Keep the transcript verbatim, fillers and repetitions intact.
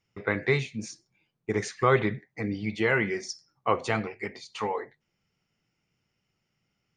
plantations get exploited and huge areas of jungle get destroyed.